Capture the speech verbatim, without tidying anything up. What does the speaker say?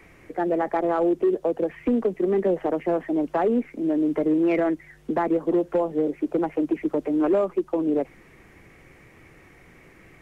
de la carga útil otros cinco instrumentos desarrollados en el país, en donde intervinieron varios grupos del sistema científico-tecnológico, universitarios,